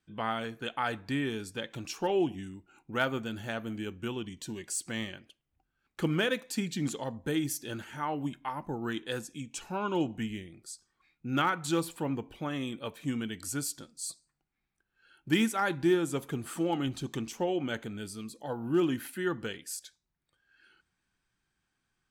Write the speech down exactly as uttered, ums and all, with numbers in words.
by the ideas that control you rather than having the ability to expand. Kemetic teachings are based in how we operate as eternal beings, not just from the plane of human existence. These ideas of conforming to control mechanisms are really fear-based.